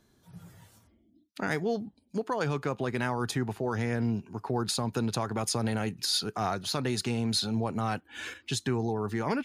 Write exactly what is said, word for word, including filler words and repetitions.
All right, we'll we'll probably hook up like an hour or two beforehand, record something to talk about Sunday nights, uh, Sunday's games and whatnot. Just do a little review. I'm gonna